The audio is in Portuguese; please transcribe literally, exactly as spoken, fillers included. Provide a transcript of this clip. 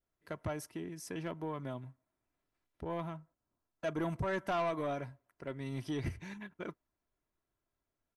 capaz que seja boa mesmo. Porra, abriu um portal agora pra mim aqui.